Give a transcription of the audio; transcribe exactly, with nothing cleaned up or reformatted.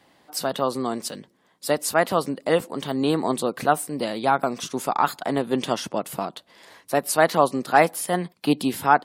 zweitausendneunzehn. Seit zweitausendelf unternehmen unsere Klassen der Jahrgangsstufe acht eine Wintersportfahrt. Seit zweitausenddreizehn geht die Fahrt